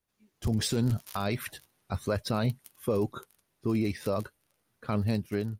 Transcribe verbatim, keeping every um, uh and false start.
Twngsten, Aifft, athletau, ffowc, ddwyieithog, canhedryn.